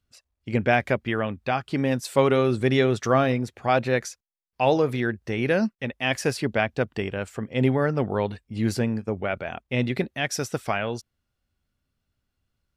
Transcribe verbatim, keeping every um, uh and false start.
You can back up your own documents, photos, videos, drawings, projects, all of your data, and access your backed up data from anywhere in the world using the web app. And you can access the files